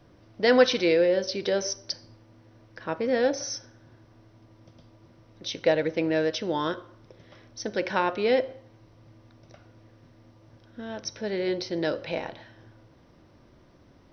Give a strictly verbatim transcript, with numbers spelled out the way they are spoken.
Then what you do is you just copy this. Once you've got everything there that you want, simply copy it. Let's put it into Notepad.